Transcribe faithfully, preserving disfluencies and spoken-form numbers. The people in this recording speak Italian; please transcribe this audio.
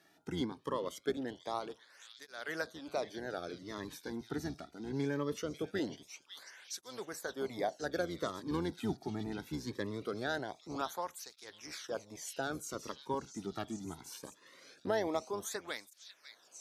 prima prova sperimentale della relatività generale di Einstein presentata nel millenovecentoquindici. Secondo questa teoria, la gravità non è più, come nella fisica newtoniana, una forza che agisce a distanza tra corpi dotati di massa, ma è una conseguenza